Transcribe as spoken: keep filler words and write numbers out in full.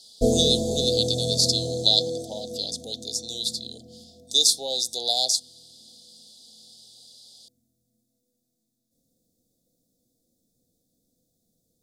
really, really hate to do this to you live on the podcast, break this news to you. This was the last...